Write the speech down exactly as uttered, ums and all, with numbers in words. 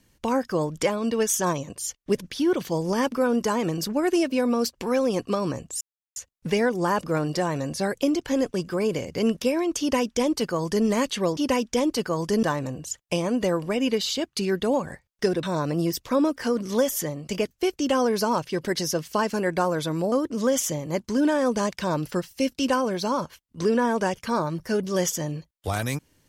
Sparkle down to a science with beautiful lab-grown diamonds worthy of your most brilliant moments. Their lab-grown diamonds are independently graded and guaranteed identical to natural identical to diamonds, and they're ready to ship to your door. Go to Palm and use promo code LISTEN to get fifty dollars off your purchase of five hundred dollars or more. LISTEN at Blue Nile dot com for fifty dollars off. Blue Nile dot com, code LISTEN. Planning?